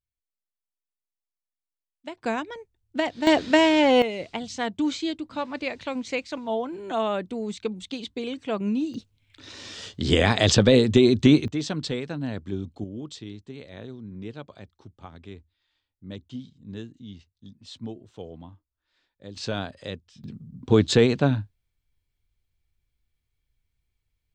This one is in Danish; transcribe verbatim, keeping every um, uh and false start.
Hvad gør man? Hvad hvad hvad altså, du siger, du kommer der klokken seks om morgenen, og du skal måske spille klokken ni. Ja, altså hvad det det det, som teatrene er blevet gode til, det er jo netop at kunne pakke magi ned i l små former. Altså, at på et teater